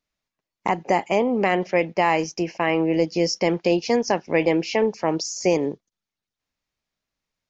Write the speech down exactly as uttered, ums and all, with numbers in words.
At the end Manfred dies defying religious temptations of redemption from sin.